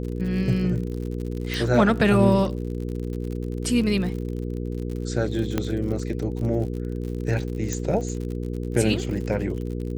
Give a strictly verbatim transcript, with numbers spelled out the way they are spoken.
Mm. O sea, bueno, pero... Sí, dime, dime. O sea, yo, yo soy más que todo como de artistas, pero ¿sí? en solitario.